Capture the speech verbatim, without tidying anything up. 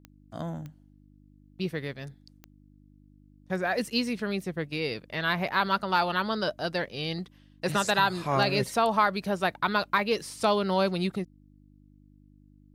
Oh. Be forgiven. Because it's easy for me to forgive. And I, I'm not gonna lie, when I'm on the other end, it's, it's not that so I'm hard. Like, it's so hard because like I'm not, I get so annoyed when you can